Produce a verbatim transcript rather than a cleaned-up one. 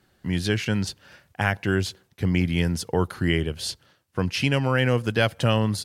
musicians, actors, comedians, or creatives. From Chino Moreno of the Deftones